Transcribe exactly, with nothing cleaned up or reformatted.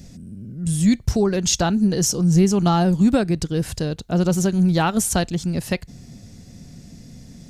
Südpol entstanden ist und saisonal rübergedriftet. Also dass es einen jahreszeitlichen Effekt